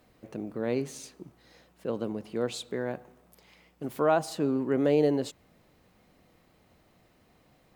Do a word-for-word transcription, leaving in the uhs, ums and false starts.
Grant them grace, fill them with your Spirit. And for us who remain in this